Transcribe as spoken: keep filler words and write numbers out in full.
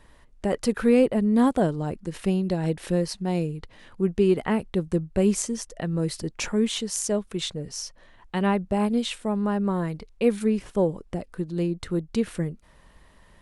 that to create another like the fiend I had first made would be an act of the basest and most atrocious selfishness, and I banished from my mind every thought that could lead to a different